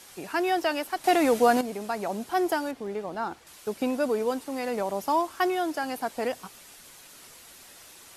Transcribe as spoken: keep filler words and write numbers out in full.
한 위원장의 사퇴를 요구하는 이른바 연판장을 돌리거나 또 긴급 의원총회를 열어서 한 위원장의 사퇴를